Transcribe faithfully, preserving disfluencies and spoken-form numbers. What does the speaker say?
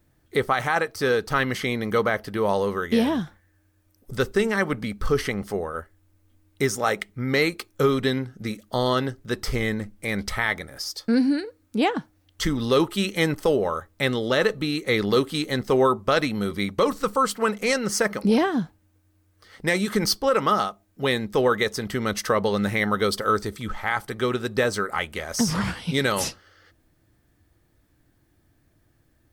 if I had it to time machine and go back to do all over again, yeah. the thing I would be pushing for is like make Odin the on the tin antagonist. Mm-hmm. Yeah. To Loki and Thor, and let it be a Loki and Thor buddy movie, both the first one and the second one. Yeah. Now you can split them up when Thor gets in too much trouble and the hammer goes to Earth if you have to go to the desert, I guess. Right. You know.